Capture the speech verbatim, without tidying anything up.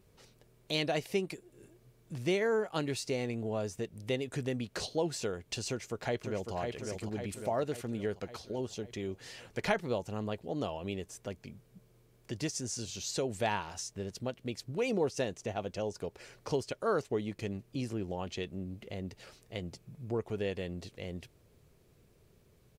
And I think their understanding was that then it could then be closer to search for Kuiper Belt objects. Like it would be farther from the Earth, but closer to the Kuiper Belt. And I'm like, well, no. I mean, it's like the the distances are so vast that it's much makes way more sense to have a telescope close to Earth where you can easily launch it and and and work with it and and